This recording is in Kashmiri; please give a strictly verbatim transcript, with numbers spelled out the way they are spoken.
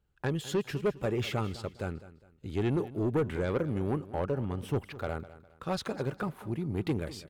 امہ سۭتۍ چھُس بہٕ پریشان سپدان ییٚلہ نہٕ اوبر ڈرائیور میون آرڈر منسوخ چھ کران، خاص کر اگر کانٛہہ فوری میٹنگ آسہِ۔